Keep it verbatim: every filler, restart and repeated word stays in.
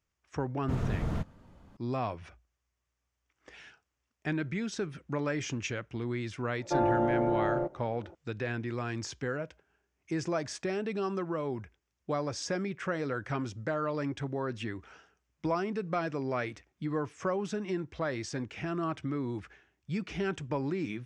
For one thing, love. An abusive relationship, Louise writes in her memoir called The Dandelion Spirit, is like standing on the road while a semi-trailer comes barreling towards you. Blinded by the light, you are frozen in place and cannot move. You can't believe